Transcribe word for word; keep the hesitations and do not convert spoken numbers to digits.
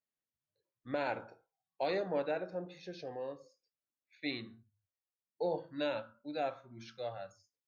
مرد: آیا مادرتان پیش شماست؟ فین: اوه نه، او در فروشگاه است.